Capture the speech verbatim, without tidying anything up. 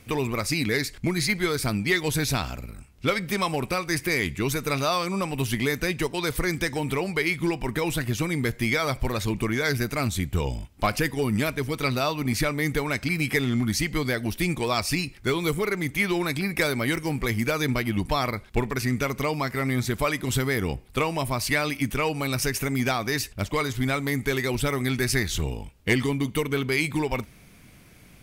Los Brasiles, municipio de San Diego Cesar. La víctima mortal de este hecho se trasladaba en una motocicleta y chocó de frente contra un vehículo por causas que son investigadas por las autoridades de tránsito. Pacheco Oñate fue trasladado inicialmente a una clínica en el municipio de Agustín Codazzi, de donde fue remitido a una clínica de mayor complejidad en Valledupar por presentar trauma cráneoencefálico severo, trauma facial y trauma en las extremidades, las cuales finalmente le causaron el deceso. El conductor del vehículo